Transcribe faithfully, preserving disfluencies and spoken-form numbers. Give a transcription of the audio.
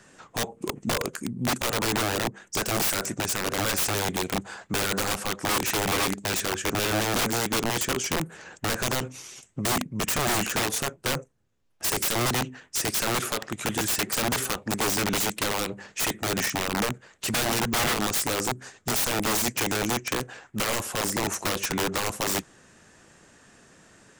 Hop, bir arabaya biniyorum. Zaten bir saatlik mesafede Mersin'e gidiyorum. Veya daha farklı şehirlere gitmeye çalışıyorum. Elimden geldiğince görmeye çalışıyorum. Ne kadar bir bütün bir ülke olsak da seksen bir il, seksen bir farklı kültür, seksen bir farklı gezebilecek yer var şeklinde düşünüyorum ben. Ki bence böyle olması lazım. İnsan gezdikçe gördükçe daha fazla ufku açılıyor, daha fazla